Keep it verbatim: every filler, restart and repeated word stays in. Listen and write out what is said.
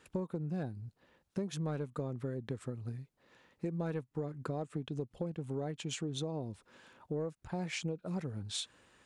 spoken then, things might have gone very differently. It might have brought Godfrey to the point of righteous resolve or of passionate utterance.